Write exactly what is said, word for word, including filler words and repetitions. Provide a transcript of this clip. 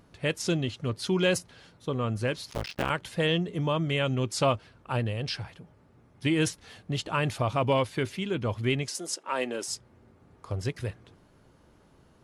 Hetze nicht nur zulässt, sondern selbst verstärkt, fällen immer mehr Nutzer eine Entscheidung. Sie ist nicht einfach, aber für viele doch wenigstens eines: konsequent.